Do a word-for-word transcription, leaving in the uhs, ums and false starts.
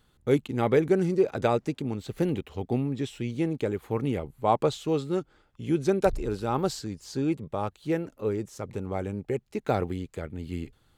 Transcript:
أکۍ نابالِغن ہِنٛدِ عدالتٕکۍ مُنصِفن دِیُت حُکُم زِ سُہ یِیٖن کیلِفورنیا واپس سوزنہٕ، یُتھ زن تتھ اِلزامس سۭتۍ سۭتۍ باقِین عٲید سپدن والٮ۪ن پٮ۪ٹھ تہِ کاروٲیی کرنہٕ یِیہِ۔